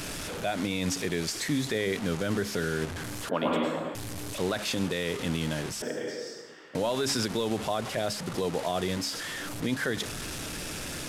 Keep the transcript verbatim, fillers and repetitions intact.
So that means it is Tuesday, November third, twenty twenty, Election Day in the United States. And while this is a global podcast with a global audience, we encourage